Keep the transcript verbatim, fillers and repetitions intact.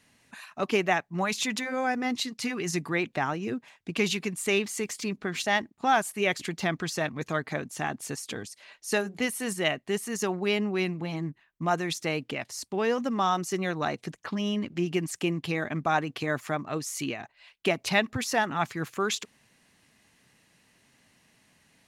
Okay, that Moisture Duo I mentioned too is a great value because you can save sixteen percent plus the extra ten percent with our code Sad Sisters. So this is it. This is a win-win-win Mother's Day gift. Spoil the moms in your life with clean vegan skincare and body care from Osea. Get ten percent off your first